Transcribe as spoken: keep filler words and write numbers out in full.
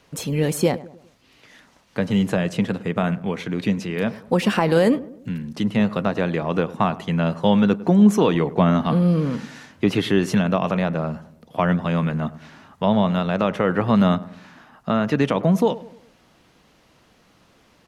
情热线。感谢您在清晨的陪伴，我是刘俊杰，我是海伦。嗯，今天和大家聊的话题呢，和我们的工作有关哈。嗯，尤其是新来到澳大利亚的华人朋友们呢，往往呢来到这儿之后呢，呃，就得找工作。